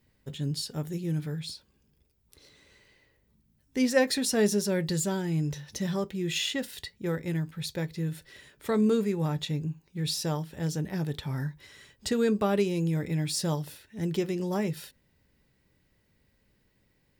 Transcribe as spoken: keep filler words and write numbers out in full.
intelligence of the universe. These exercises are designed to help you shift your inner perspective from movie watching yourself as an avatar to embodying your inner self and giving life